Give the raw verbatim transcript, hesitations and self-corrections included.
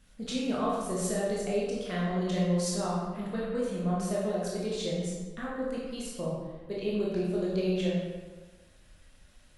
The junior officers served as aide-de-camp on the general's staff and went with him on several expeditions, outwardly peaceful, but inwardly full of danger.